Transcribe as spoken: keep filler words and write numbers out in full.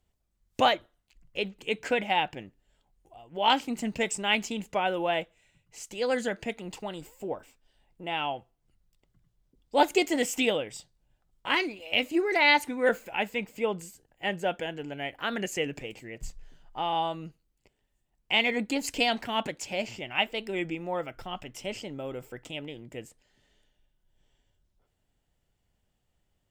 But it it could happen. Washington picks nineteenth, by the way. Steelers are picking twenty-fourth. Now, let's get to the Steelers. I if you were to ask me where I think Fields ends up end of the night, I'm going to say the Patriots. Um, and it gives Cam competition. I think it would be more of a competition motive for Cam Newton because